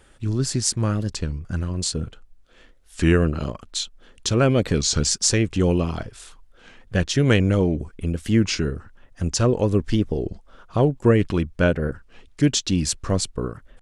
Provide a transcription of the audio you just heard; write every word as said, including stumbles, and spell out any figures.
Ulysses smiled at him and answered, "Fear not. Telemachus has saved your life, that you may know in the future and tell other people how greatly better good deeds prosper